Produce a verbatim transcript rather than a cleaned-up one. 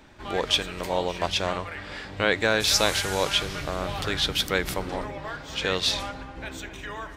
watching them all on my channel. Right guys, thanks for watching and please subscribe for more. Cheers.